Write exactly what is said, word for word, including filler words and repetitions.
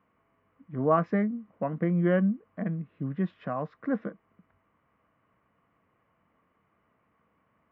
Yu Hua Seng, Hwang Peng-Yuan, and Hughes Charles Clifford.